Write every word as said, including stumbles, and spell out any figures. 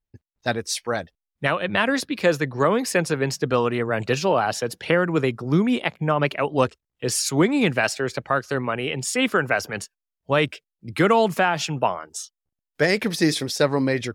that it's spread. Now, it matters because the growing sense of instability around digital assets paired with a gloomy economic outlook is swinging investors to park their money in safer investments like good old-fashioned bonds. Bankruptcies from several major